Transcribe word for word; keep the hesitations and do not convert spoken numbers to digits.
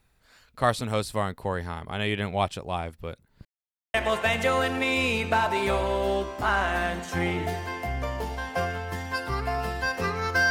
Carson Hocevar and Corey Haim. I know you didn't watch it live, but Grandpa's banjo and me by the old pine tree.